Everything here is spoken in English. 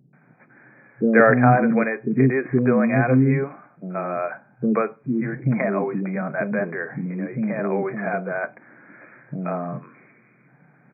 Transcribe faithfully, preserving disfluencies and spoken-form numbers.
There are times when it, it is spilling out of you, uh, but you you can't always be on that bender. You know, you can't always have that um,